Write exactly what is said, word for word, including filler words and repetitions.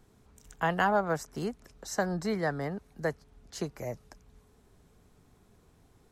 Anava vestit senzillament de xiquet.